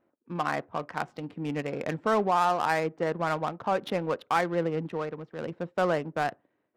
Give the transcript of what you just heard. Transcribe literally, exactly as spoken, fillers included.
my podcasting community. And for a while I did one-on-one coaching, which I really enjoyed and was really fulfilling, but